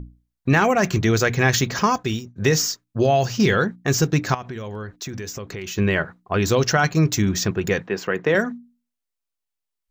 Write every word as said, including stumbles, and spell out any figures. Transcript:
Now what I can do is I can actually copy this wall here and simply copy it over to this location there. I'll use O tracking to simply get this right there.